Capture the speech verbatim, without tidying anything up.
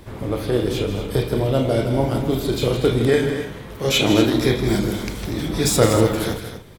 حالا خیلی شما احتمالاً بعد ما من دو سه چهار تا دیگه باشم ولی اب نداره یه صلوات خط